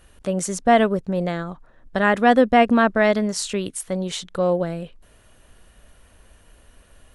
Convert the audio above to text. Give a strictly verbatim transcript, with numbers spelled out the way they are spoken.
Things is better with me now, but I'd rather beg my bread in the streets than you should go away.